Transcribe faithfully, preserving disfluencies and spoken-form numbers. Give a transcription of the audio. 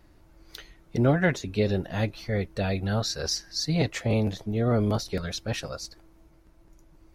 In order to get an accurate diagnosis, see a trained neuromuscular specialist.